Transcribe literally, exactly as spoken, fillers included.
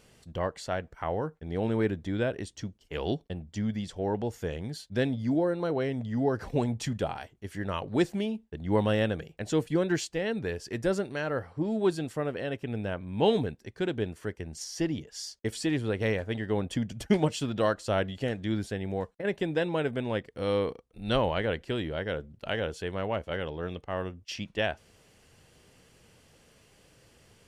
dark side power, and the only way to do that is to kill and do these horrible things, then you are in my way and you are going to die. If you're not with me, then you are my enemy. And so if you understand this, it doesn't matter who was in front of Anakin in that moment. It could have been freaking Sidious. If Sidious was like, hey, I think you're going too too much to the dark side, you can't do this anymore, Anakin then might have been like, uh, no, I gotta kill you. I gotta, I gotta save my wife. I gotta learn the power to cheat death.